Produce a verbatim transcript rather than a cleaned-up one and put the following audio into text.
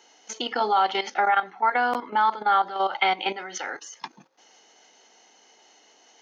eco-lodges around Porto Maldonado and in the reserves.